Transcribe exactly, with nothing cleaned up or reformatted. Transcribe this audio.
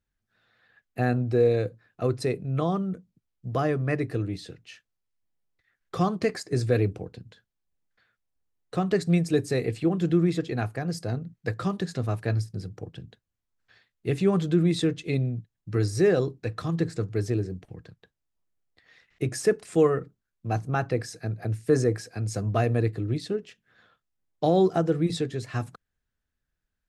and uh, I would say non-biomedical research. Context is very important. Context means, let's say, if you want to do research in Afghanistan, the context of Afghanistan is important. If you want to do research in Brazil, the context of Brazil is important. Except for mathematics and, and physics and some biomedical research, all other researchers have